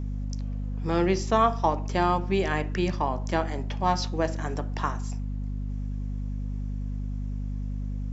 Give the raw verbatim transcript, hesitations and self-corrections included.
Marrison Hotel, V I P Hotel and Tuas West Underpass